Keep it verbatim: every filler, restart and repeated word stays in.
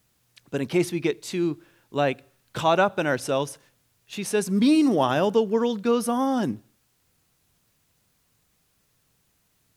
But in case we get too, like, caught up in ourselves, she says, meanwhile, the world goes on.